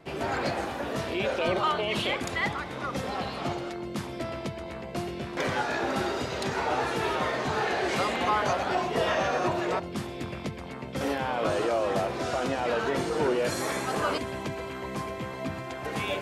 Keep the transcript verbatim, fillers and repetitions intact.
И торт тоже. Wspaniale, Jola, wspaniale, dziękuję.